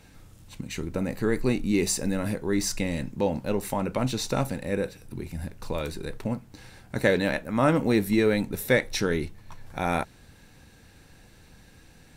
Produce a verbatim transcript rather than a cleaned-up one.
Just make sure I've done that correctly. Yes, and then I hit rescan. Boom, it'll find a bunch of stuff and edit. We can hit close at that point. Okay, now at the moment we're viewing the factory. Uh,